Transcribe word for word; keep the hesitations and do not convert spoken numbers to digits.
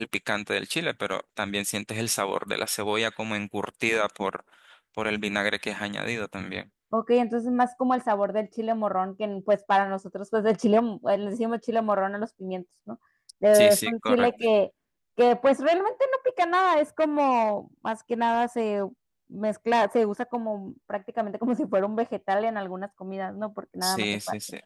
el picante del chile, pero también sientes el sabor de la cebolla como encurtida por, por el vinagre que es añadido también. Ok, entonces más como el sabor del chile morrón, que pues para nosotros pues el chile, eh, le decimos chile morrón a los pimientos, ¿no? Eh, Sí, Es sí, un chile correcto. que, que pues realmente no pica nada, es como más que nada se mezcla, se usa como prácticamente como si fuera un vegetal en algunas comidas, ¿no? Porque nada más se Sí, sí, sí.